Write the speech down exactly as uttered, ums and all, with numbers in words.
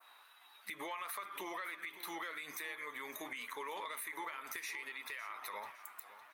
Di buona fattura le pitture all'interno di un cubicolo raffigurante scene di teatro.